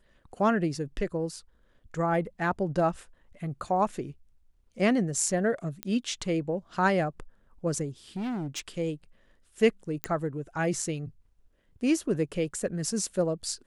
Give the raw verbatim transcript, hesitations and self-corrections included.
quantities of pickles, dried apple duff, and coffee. And in the center of each table, high up, was a huge cake, thickly covered with icing. These were the cakes that Missus Phillips